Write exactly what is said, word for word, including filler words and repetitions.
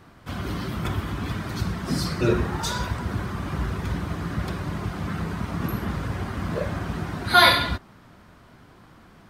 Split. Hi.